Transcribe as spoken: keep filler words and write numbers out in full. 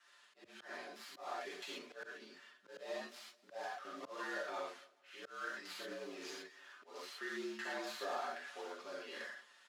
In France by fifteen thirty, the dance, that promoter of pure experimental music, was freely transcribed for the clavier.